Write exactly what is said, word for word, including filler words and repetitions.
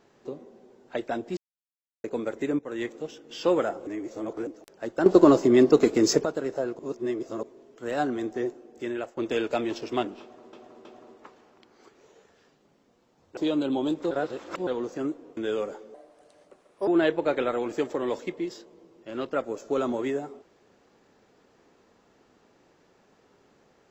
Hay tantísimo de convertir en proyectos, sobra en Mizono. Hay tanto conocimiento que quien sepa aterrizar el en Mizono realmente tiene la fuente del cambio en sus manos. La revolución del momento es una revolución emprendedora. Hubo una época que la revolución fueron los hippies, en otra pues fue la movida.